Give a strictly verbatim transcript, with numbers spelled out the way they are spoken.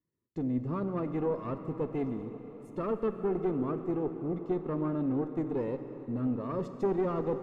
ನಿಧಾನವಾಗಿರೋ ಆರ್ಥಿಕತೆಯಲ್ಲಿ ಸ್ಟಾರ್ಟ್ಅಪ್ಗಳಿಗೆ ಮಾಡ್ತಿರೋ ಹೂಡಿಕೆ ಪ್ರಮಾಣ ನೋಡ್ತಿದ್ರೆ ನಂಗೆ ಆಶ್ಚರ್ಯ ಆಗತ್ತೆ.